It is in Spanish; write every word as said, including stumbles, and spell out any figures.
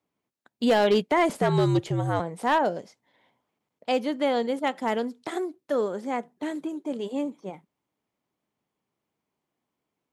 Y ahorita estamos mucho más avanzados. ¿Ellos de dónde sacaron tanto? O sea, tanta inteligencia.